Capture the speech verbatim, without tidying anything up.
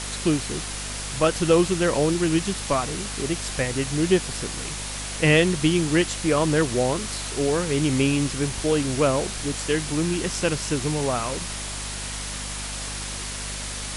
exclusive, but to those of their own religious body it expanded munificently, and being rich beyond their wants, or any means of employing wealth which their gloomy asceticism allowed,